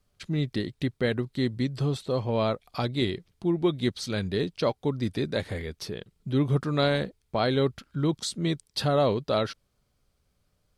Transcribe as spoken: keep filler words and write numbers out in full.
মিনিটে একটি প্যাডকে বিধ্বস্ত হওয়ার আগে পূর্ব গিপসল্যান্ডে চক্কর দিতে দেখা গেছে। দুর্ঘটনায় পাইলট লুক স্মিথ ছাড়াও তার